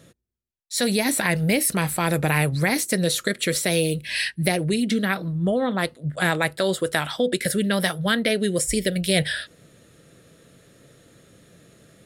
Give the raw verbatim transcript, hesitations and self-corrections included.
So yes, I miss my father, but I rest in the scripture saying that we do not mourn like uh, like those without hope, because we know that one day we will see them again.